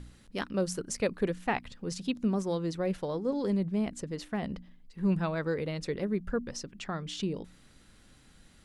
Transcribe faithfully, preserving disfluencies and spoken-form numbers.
The utmost that the scout could effect was to keep the muzzle of his rifle a little in advance of his friend, to whom, however, it answered every purpose of a charmed shield.